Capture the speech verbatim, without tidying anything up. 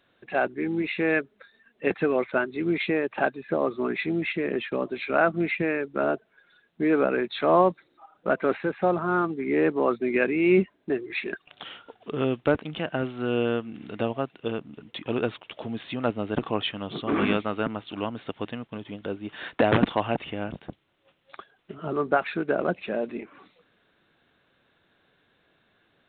تدوین میشه، اعتبار سنجی میشه، تدریس آزمایشی میشه، اشاعاتش رفع میشه، بعد میره برای چاپ و تا سه سال هم دیگه بازنگری نمیشه. بعد اینکه از در واقع از کمیسیون از نظر کارشناسان یا از نظر مسئولان استفاده میکنه تو این قضیه، دعوت خواهد کرد؟ الان بخش رو دعوت کردیم.